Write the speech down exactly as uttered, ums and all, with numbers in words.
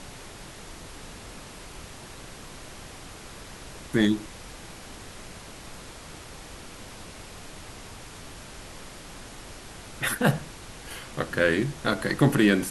Sim. Ok, ok, compreendo.